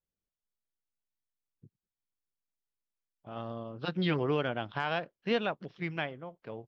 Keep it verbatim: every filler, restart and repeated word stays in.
Ờ, rất nhiều luôn ở đằng khác ấy, thiết là bộ phim này nó kiểu